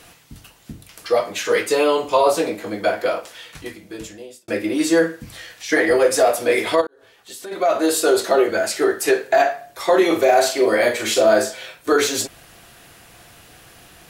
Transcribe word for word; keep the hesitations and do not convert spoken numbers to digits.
Dropping straight down, pausing, and coming back up. You can bend your knees to make it easier, straighten your legs out to make it harder. Just think about this though as cardiovascular tip at cardiovascular exercise versus